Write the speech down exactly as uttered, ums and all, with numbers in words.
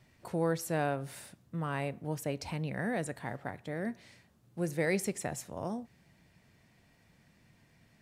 course of my, we'll say, tenure as a chiropractor was very successful.